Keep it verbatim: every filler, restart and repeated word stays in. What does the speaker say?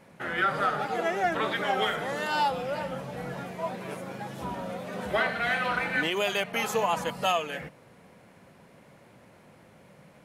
Ya está. Próximo juego. Nivel de piso aceptable.